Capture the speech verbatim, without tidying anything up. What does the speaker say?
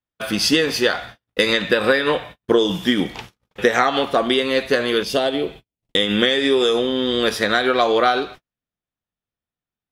eficiencia en el terreno productivo. Dejamos también este aniversario en medio de un escenario laboral